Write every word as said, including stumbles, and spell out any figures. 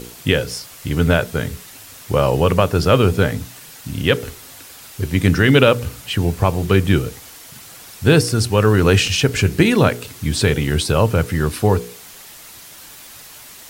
Yes, even that thing. Well, what about this other thing? Yep. If you can dream it up, she will probably do it. This is what a relationship should be like, you say to yourself after your fourth